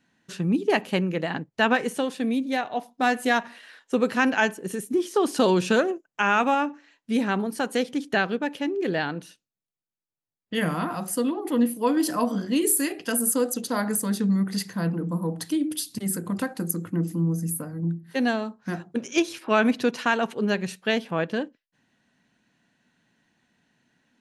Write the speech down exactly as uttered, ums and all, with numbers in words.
Social Media kennengelernt. Dabei ist Social Media oftmals ja so bekannt als, es ist nicht so social, aber wir haben uns tatsächlich darüber kennengelernt. Ja, absolut. Und ich freue mich auch riesig, dass es heutzutage solche Möglichkeiten überhaupt gibt, diese Kontakte zu knüpfen, muss ich sagen. Genau. Ja. Und ich freue mich total auf unser Gespräch heute.